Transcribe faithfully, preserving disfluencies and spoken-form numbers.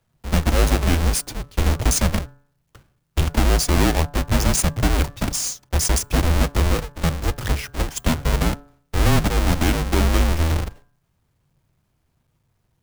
un grand pianiste qui est décédé. Il commence alors à composer ses premières pièces, en s'inspirant notamment de Dietrich Buxtehude, l'un des modèles d'Allemagne du Nord.